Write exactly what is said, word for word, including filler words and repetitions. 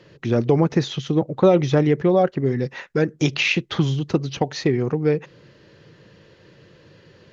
güzel. Domates sosunu o kadar güzel yapıyorlar ki böyle. Ben ekşi tuzlu tadı çok seviyorum ve